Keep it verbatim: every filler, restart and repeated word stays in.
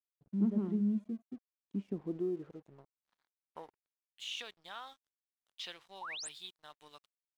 за три Угу. місяці, ті, що годують грудьми. Щодня чергова вагітна або